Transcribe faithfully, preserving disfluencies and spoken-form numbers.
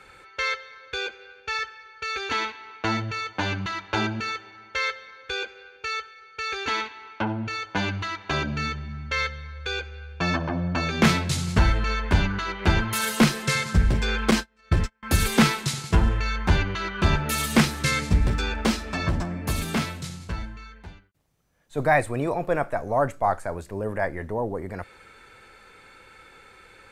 So guys, when you open up that large box that was delivered at your door, what you're gonna